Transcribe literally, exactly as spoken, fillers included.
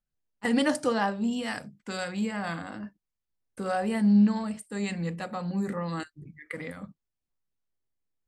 Al menos todavía, todavía, todavía no estoy en mi etapa muy romántica, creo.